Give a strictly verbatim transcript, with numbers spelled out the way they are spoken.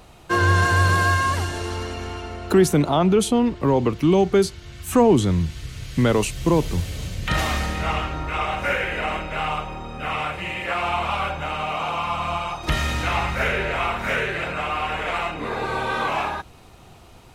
Kristen Anderson, Robert Lopez, Frozen, μέρος πρώτο.